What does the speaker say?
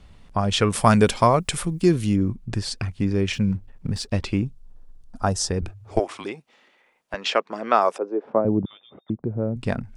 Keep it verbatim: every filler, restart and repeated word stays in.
I shall find it hard to forgive you this accusation, Miss Etty, I said haughtily, and shut my mouth as if I would speak to her again.